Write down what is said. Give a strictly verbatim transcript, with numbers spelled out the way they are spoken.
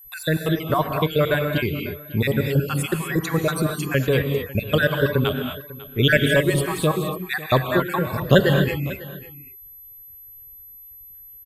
Central doctor వెళ్ళడానికి నేను ఎంతసేపు వేచి ఉండాల్సి వచ్చిందంటే నమ్మలేకపోతున్నా. ఇలాంటి సర్వీస్ కోసం